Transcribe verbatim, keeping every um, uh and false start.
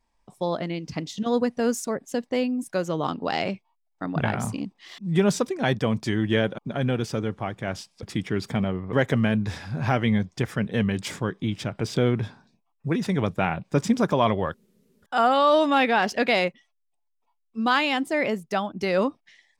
thoughtful and intentional with those sorts of things goes a long way from what yeah. I've seen. You know, something I don't do yet, I notice other podcast teachers kind of recommend having a different image for each episode. What do you think about that? That seems like a lot of work. Oh my gosh. Okay. My answer is don't do.